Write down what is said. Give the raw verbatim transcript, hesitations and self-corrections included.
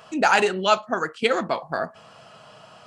that I didn't love her or care about her.